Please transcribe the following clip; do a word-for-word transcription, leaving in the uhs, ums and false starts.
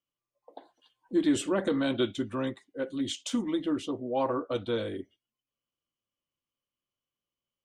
It is recommended to drink at least two liters of water a day.